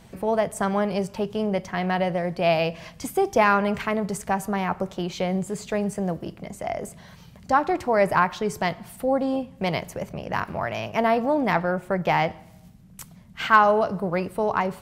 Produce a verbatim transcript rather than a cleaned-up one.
That someone is taking the time out of their day to sit down and kind of discuss my applications, the strengths and the weaknesses. Doctor Torres actually spent forty minutes with me that morning, and I will never forget how grateful I